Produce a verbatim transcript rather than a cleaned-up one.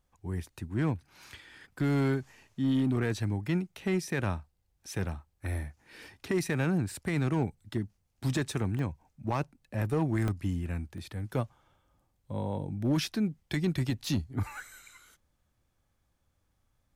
오에스티고요. 그 이 노래 제목인 케이세라 세라. 예. 케이세라는 스페인어로 이렇게 부제처럼요. Whatever will be라는 뜻이라. 그러니까 어 무엇이든 되긴 되겠지.